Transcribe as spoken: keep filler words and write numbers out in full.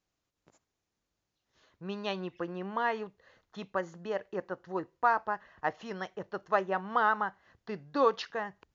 Меня не понимают, типа Сбер это твой папа, Афина это твоя мама, ты дочка.